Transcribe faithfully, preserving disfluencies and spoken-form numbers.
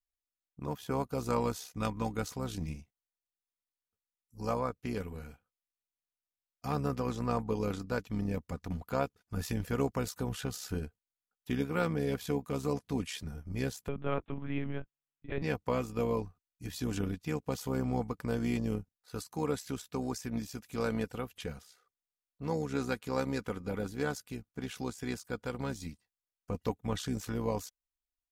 Но все оказалось намного сложней. Глава первая. Анна должна была ждать меня под МКАД на Симферопольском шоссе. В телеграмме я все указал точно: место, дату, время. Я не опаздывал и все же летел по своему обыкновению со скоростью сто восемьдесят километров в час. Но уже за километр до развязки пришлось резко тормозить. Поток машин сливался